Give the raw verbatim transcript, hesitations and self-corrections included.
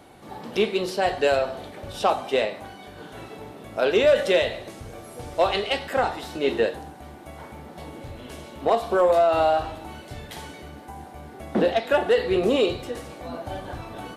deep inside the subject, a Learjet or an aircraft is needed. Most probably, the aircraft that we need